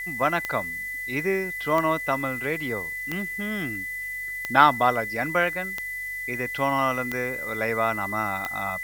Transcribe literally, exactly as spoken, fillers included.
வணக்கம். இது ட்ரோனோ தமிழ் ரேடியோ. ம் நான் பாலாஜி அன்பழகன். இது ட்ரோனோலேருந்து லைவாக நாம்